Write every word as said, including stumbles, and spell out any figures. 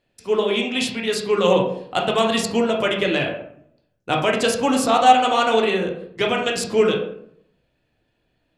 ஸ்கூலோ English medium ஸ்கூலோ அந்த மாதிரி ஸ்கூல்ல படிக்கல. நான் படிச்ச ஸ்கூல் சாதாரணமான ஒரு கவர்மெண்ட் ஸ்கூல்.